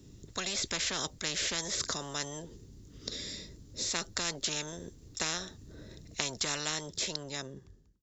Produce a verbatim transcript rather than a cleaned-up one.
Police Special Operations Command, Sakajemta, and Jalan Chengam.